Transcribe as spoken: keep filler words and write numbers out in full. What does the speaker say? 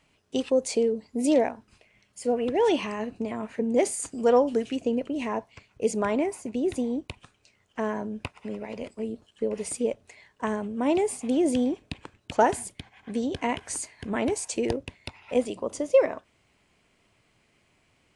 equal to zero. So what we really have now from this little loopy thing that we have is minus Vz, um, let me write it where you'll be able to see it, um, minus Vz plus Vx minus two is equal to zero.